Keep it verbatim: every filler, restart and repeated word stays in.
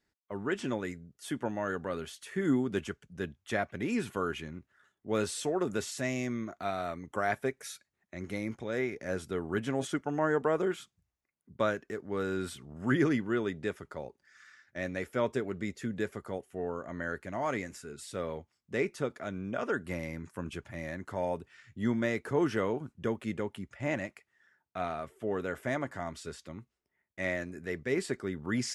originally Super Mario Brothers two, the Jap- the Japanese version, was sort of the same um, graphics and gameplay as the original Super Mario Brothers, but it was really, really difficult. And they felt it would be too difficult for American audiences. So they took another game from Japan called Yume Kojo Doki Doki Panic uh, for their Famicom system. And they basically re-